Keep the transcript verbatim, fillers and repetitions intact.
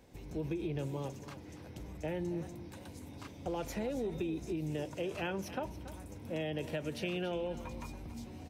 will be in a mug, and a latte will be in an eight ounce cup, and a cappuccino